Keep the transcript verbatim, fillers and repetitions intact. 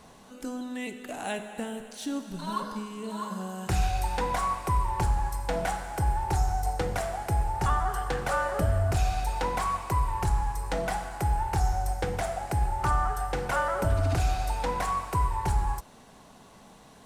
तूने काटा चुभा दिया,